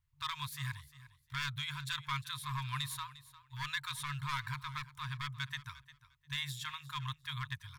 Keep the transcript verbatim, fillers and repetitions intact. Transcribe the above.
ସତର ମସିହାରେ ପ୍ରାୟ ଦୁଇ ହଜାର ପାଞ୍ଚଶହ ମଣିଷ ଓ ଅନେକ ଷଣ୍ଢ ଆଘାତପ୍ରାପ୍ତ ହେବା ବ୍ୟତୀତ ତେଇଶ ଜଣଙ୍କ ମୃତ୍ୟୁ ଘଟିଥିଲା।